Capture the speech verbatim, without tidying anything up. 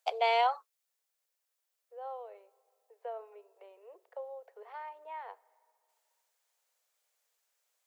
Bạn nào? Rồi, giờ mình đến câu thứ hai nha.